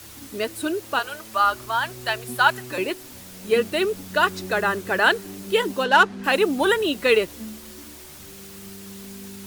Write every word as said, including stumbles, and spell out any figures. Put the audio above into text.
مےٚ ژھن پنن باغوان تمہ ساتہٕ کڑتھ ییٚلہ تٔمۍ کچھ کڑان کڑان کینٛہہ گۄلاب تھرِ مُلہٕ نی کٔڑتھ۔